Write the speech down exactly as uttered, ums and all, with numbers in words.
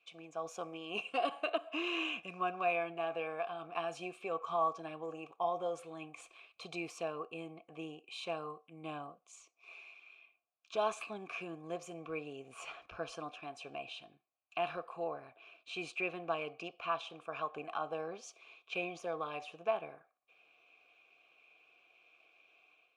which means also me, in one way or another, um, as you feel called. And I will leave all those links to do so in the show notes. Jocelyn Kuhn lives and breathes personal transformation. At her core, she's driven by a deep passion for helping others change their lives for the better.